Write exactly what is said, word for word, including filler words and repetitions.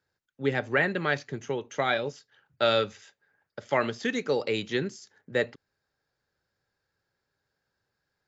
we have randomized controlled trials of pharmaceutical agents that